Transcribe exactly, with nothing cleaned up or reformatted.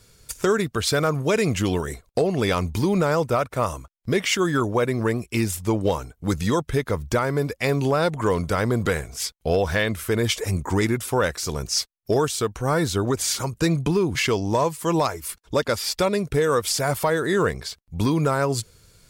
thirty percent on wedding jewelry, only on Blue Nile dot com. Make sure your wedding ring is the one with your pick of diamond and lab-grown diamond bands, all hand-finished and graded for excellence. Or surprise her with something blue she'll love for life, like a stunning pair of sapphire earrings. Blue Nile's